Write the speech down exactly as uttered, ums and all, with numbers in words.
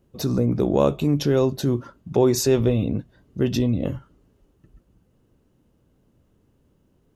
to link the walking trail to Boissevain, Virginia.